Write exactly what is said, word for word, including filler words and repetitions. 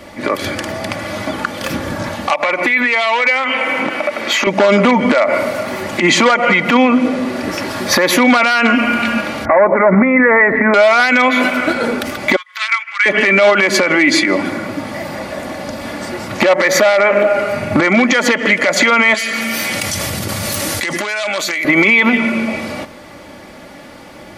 A partir de ahora, su conducta y su actitud se sumarán a otros miles de ciudadanos que optaron por este noble servicio, que a pesar de muchas explicaciones que podamos esgrimir,